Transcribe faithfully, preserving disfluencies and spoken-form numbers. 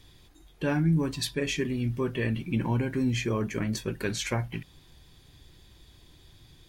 Timing was especially important in order to ensure joints were constructed.